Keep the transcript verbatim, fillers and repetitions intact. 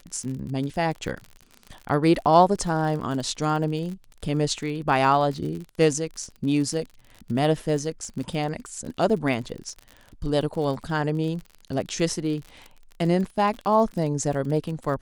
its manufacture. I read all the time on astronomy, chemistry, biology, physics, music, metaphysics, mechanics, and other branches, political economy, electricity, and in fact all things that are making for